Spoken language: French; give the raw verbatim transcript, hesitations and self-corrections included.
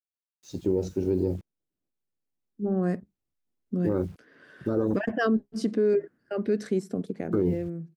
si tu vois ce que je veux dire. Ouais, ouais. Ouais. Bah alors, Ouais, c'est un petit peu, un peu triste en tout cas. oui. Mais, euh,